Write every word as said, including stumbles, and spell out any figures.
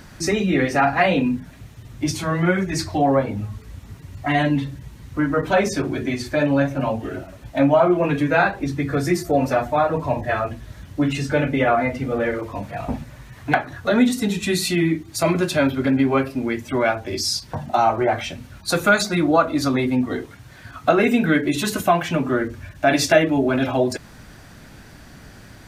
See here is our aim is to remove this chlorine and we replace it with this phenylethanol group. And why we want to do that is because this forms our final compound, which is going to be our antimalarial compound. Now, let me just introduce you some of the terms we're going to be working with throughout this uh, reaction. So firstly, what is a leaving group? A leaving group is just a functional group that is stable when it holds